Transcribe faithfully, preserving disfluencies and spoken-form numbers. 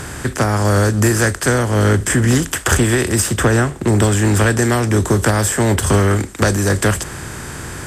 par euh, des acteurs euh, publics, privés et citoyens, donc dans une vraie démarche de coopération entre euh, bah, des acteurs qui